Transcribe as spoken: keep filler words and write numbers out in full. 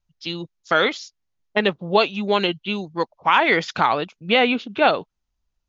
do first. And if what you want to do requires college, yeah, you should go.